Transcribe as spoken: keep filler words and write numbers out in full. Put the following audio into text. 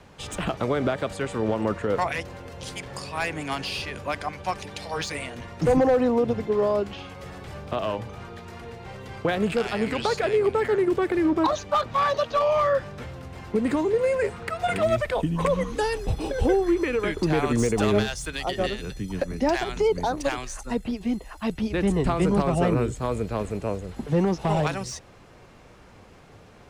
I'm going back upstairs for one more trip. Bro, I keep climbing on shit like I'm fucking Tarzan. Someone already looted the garage. Uh-oh. Wait, I need to go, I need to go back, I need to go back, I need to go back, I need to go back. I'm stuck by the door! Let me go, let me leave it. Go, let me go, let me go. Oh, oh, we made it right. We made it, we made it, we made it. I got it. Yes, I did. I, I beat Vin. I beat Vin. Vin was behind me. Townsend, Townsend, Townsend. Vin was behind me. I don't see.